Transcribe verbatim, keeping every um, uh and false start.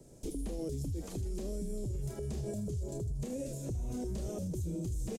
With forty-six years on you, it's hard not to see.